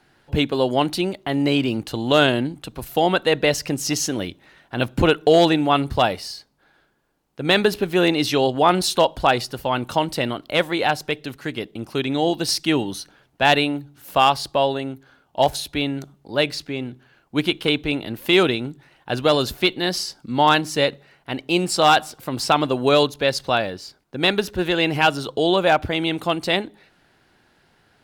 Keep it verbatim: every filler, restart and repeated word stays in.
People are wanting and needing to learn to perform at their best consistently and have put it all in one place. The Members Pavilion is your one-stop place to find content on every aspect of cricket, including all the skills, batting, fast bowling, off-spin, leg spin, wicket-keeping and fielding, as well as fitness, mindset and insights from some of the world's best players. The Members Pavilion houses all of our premium content